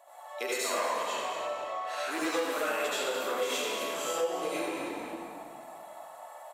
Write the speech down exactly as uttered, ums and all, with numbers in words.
It's knowledge. We look back to the